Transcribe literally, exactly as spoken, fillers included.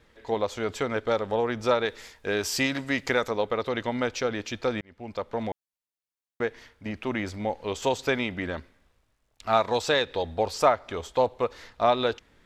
Con l'associazione per valorizzare eh, Silvi, creata da operatori commerciali e cittadini, punta a promuovere di turismo eh, sostenibile. A Roseto, Borsacchio, stop al